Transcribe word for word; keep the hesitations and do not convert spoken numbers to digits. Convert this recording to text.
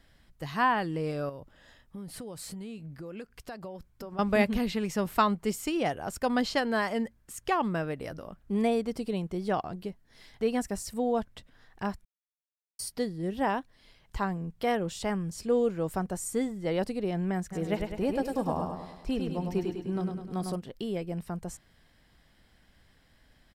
jättehärlig och hon är så snygg och luktar gott och man börjar mm. kanske liksom fantisera. Ska man känna en skam över det då? Nej, det tycker inte jag. Det är ganska svårt att styra tankar och känslor och fantasier. Jag tycker det är en mänsklig ja, rättighet, rättighet att få ha tillgång till någon, någon sorts egen fantasi.